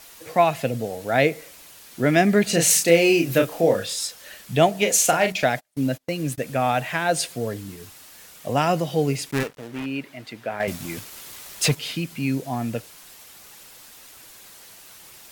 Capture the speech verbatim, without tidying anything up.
profitable, right? Remember to stay the course. Don't get sidetracked from the things that God has for you. Allow the Holy Spirit to lead and to guide you, to keep you on the